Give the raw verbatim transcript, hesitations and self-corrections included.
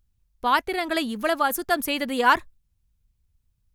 பாத்திரங்களை இவ்வளவு அசுத்தம் செய்தது யார்?